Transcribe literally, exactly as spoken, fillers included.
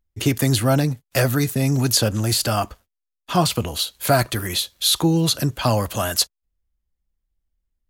keep things running, everything would suddenly stop. Hospitals, factories, schools, and power plants.